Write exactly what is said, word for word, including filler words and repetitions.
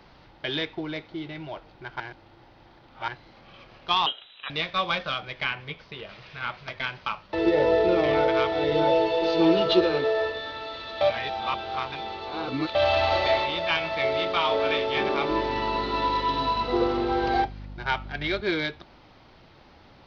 เป็นเลขคู่เลขคี่ได้หมดนะคะก็อันนี้ก็ไว้สำหรับในการมิกซ์เสียงนะครับในการปรับนะครับไว้ปรับการเสียงนี้ดังเสียงนี้เบาอะไรอย่างเงี้ยนะครับนะครับอันนี้ก็คือ